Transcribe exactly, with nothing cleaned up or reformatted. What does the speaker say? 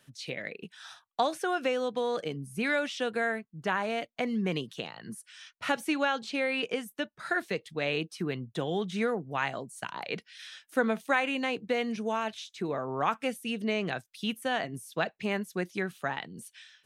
cherry. Also available in zero sugar, diet, and mini cans. Pepsi Wild Cherry is the perfect way to indulge your wild side. From a Friday night binge watch to a raucous evening of pizza and sweatpants with your friends,